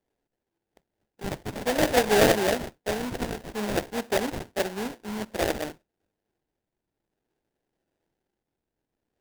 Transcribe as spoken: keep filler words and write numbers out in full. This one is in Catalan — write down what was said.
Dona radiàries poden seleccionar ítems per dir una frase.